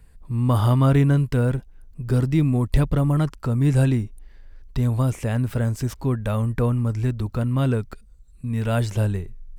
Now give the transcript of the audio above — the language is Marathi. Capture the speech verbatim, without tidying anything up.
महामारीनंतर गर्दी मोठ्या प्रमाणात कमी झाली तेव्हा सॅन फ्रान्सिस्को डाउनटाउनमधले दुकानमालक निराश झाले.